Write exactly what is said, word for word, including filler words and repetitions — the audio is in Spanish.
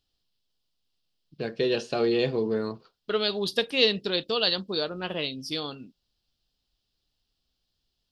Ya que ya está viejo, weón. Pero me gusta que dentro de todo le hayan podido dar una redención.